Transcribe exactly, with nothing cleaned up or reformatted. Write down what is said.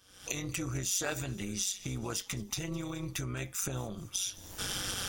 Into his seventies, he was continuing to make films.